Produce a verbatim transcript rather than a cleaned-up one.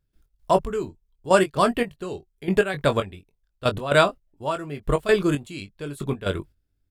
అప్పుడు వారి కాంటెంట్ తో ఇంటరాక్ట్ అవ్వండి, తద్వారా వారు మీ ప్రొఫైల్ గురించి తెలుసుకుంటారు.